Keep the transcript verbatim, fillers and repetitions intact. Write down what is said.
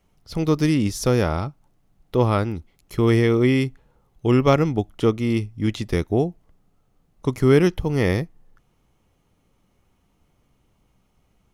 성도들이 있어야 또한 교회의 올바른 목적이 유지되고 그 교회를 통해